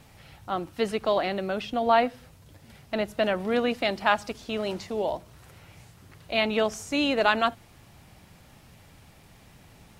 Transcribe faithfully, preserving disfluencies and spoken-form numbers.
um, physical and emotional life. And it's been a really fantastic healing tool. And you'll see that I'm not